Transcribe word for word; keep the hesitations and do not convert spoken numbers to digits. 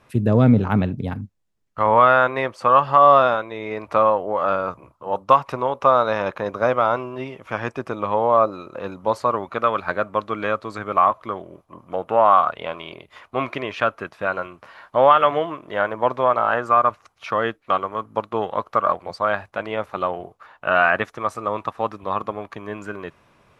في دوام العمل يعني. هو يعني بصراحة يعني انت و- آه، وضحت نقطة هي كانت غايبة عني في حتة اللي هو ال- البصر وكده، والحاجات برضو اللي هي تذهب العقل، والموضوع يعني ممكن يشتت فعلا. هو على العموم يعني برضو انا عايز اعرف شوية معلومات برضو اكتر او نصايح تانية، فلو آه، عرفت مثلا لو انت فاضي النهاردة ممكن ننزل